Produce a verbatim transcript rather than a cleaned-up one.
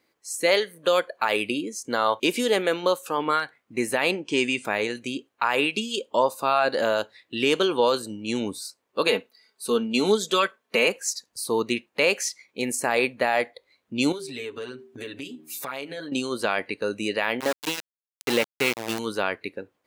self.ids. Now, if you remember from our design K V file, the I D of our uh, label was news. Okay, so news.text. So the text inside that news label will be final news article, the randomly selected news article.